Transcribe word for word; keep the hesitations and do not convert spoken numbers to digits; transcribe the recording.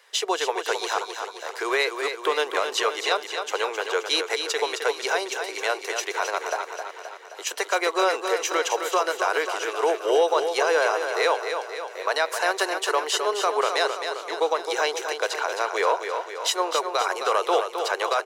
십오 제곱미터 이하, 그 외 읍 또는 면지역이면 전용 면적이 백 제곱미터 이하인 주택이면 대출이 가능합니다. 주택가격은 대출을 접수하는 날을 기준으로 오억 원 이하여야 하는데요. 만약 사연자님처럼 신혼가구라면 육억 원 이하인 주택까지 가능하고요. 신혼가구가 아니더라도 자녀가